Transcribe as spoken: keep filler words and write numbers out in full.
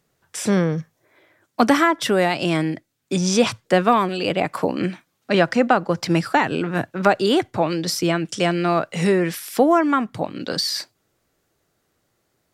Mm. Och det här tror jag är en jättevanlig reaktion. Och jag kan ju bara gå till mig själv. Vad är pondus egentligen och hur får man pondus?